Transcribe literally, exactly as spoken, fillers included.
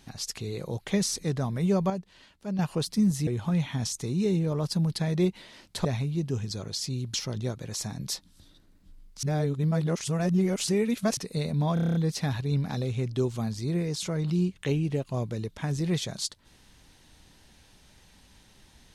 است که اوکس ادامه یابد و نخستین زیرهای هسته‌ای ایالات متحده تا دهه دو هزار و سی به استرالیا برسند. اعمال تحریم علیه دو وزیر اسرائیلی غیر قابل پذیرش است.